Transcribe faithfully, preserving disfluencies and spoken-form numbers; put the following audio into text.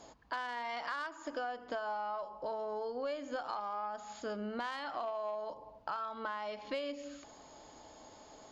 I asked uh, with a smile on my face.